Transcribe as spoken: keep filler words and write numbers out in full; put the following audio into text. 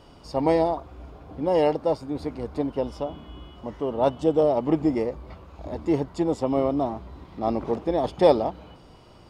ಸಮಯ ಇನ್ನೂ ಎರಡು ತಾಸು ದಿವಸಕ್ಕೆ ಹೆಚ್ಚಿನ ಕೆಲಸ ಮತ್ತು ರಾಜ್ಯದ ಅಭಿವೃದ್ಧಿಗೆ ಅತಿ ಹೆಚ್ಚಿನ ಸಮಯವನ್ನು ನಾನು ಕೊಡ್ತೀನಿ. ಅಷ್ಟೇ ಅಲ್ಲ,